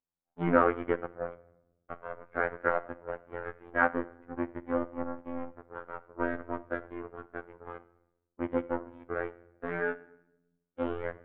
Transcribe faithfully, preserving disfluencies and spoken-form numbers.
You know, you get the point. I'm not trying to drop it like the energy. Not that it's too big to deal with the energy, because we're not the way to one seventy or one seventy-one. We take the lead right there. And